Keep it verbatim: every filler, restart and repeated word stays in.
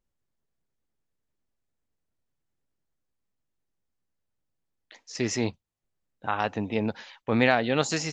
Sí, sí. Ah, te entiendo. Pues mira, yo no sé si